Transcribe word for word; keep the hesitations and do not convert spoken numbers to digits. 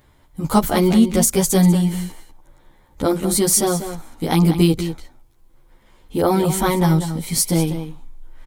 Im Kopf ein Lied, das gestern lief. Don't lose yourself, wie ein Gebet. You only find out if you stay.